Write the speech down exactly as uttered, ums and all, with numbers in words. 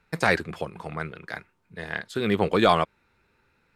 เข้าใจถึงผลของมันเหมือนกันนะฮะซึ่งอันนี้ผมก็ยอมรับ